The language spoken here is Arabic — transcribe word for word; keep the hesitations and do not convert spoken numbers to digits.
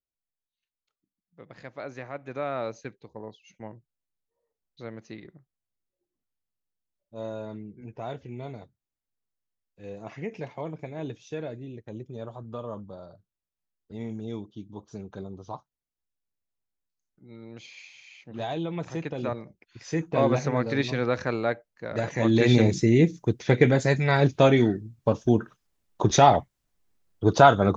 بخاف اذي حد، ده سبته خلاص مش مهم، زي ما تيجي بقى. أم، انت عارف ان انا أه، انا حكيت لك حوار الخناقه اللي في الشارع دي اللي خلتني اروح اتدرب ام ام اي وكيك بوكسنج والكلام ده، صح؟ مش العيال اللي هم السته حكيت لي اللي عن. السته اه اللي بس ما احنا قلتليش ضربناهم. ان ده خلاك، ده ما خلاني قلتليش يا ان. سيف، كنت فاكر بقى ساعتها ان انا عيل طري وفرفور. كنتش اعرف كنتش عارف انا